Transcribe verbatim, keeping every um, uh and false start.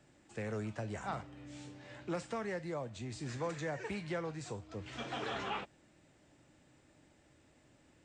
italiano. Ah. La storia di oggi si svolge a Piglialo di Sotto.